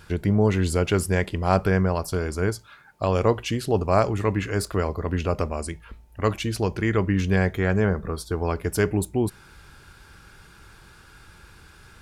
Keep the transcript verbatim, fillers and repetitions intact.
že ty môžeš začať s nejakým há té em el a cé es es, ale rok číslo dva už robíš es kú el, robíš databázy. Rok číslo tri robíš nejaké, ja neviem proste, voľaké C plus plus.